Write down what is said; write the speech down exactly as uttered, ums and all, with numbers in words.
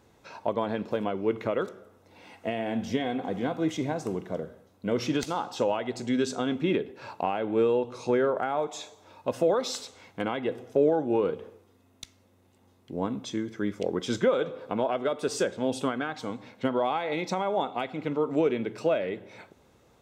I'll go ahead and play my woodcutter. And Jen, I do not believe she has the woodcutter. No, she does not. So I get to do this unimpeded. I will clear out a forest, and I get four wood. One, two, three, four, which is good. I'm, I've got up to six. I'm almost to my maximum. Remember, I anytime I want, I can convert wood into clay.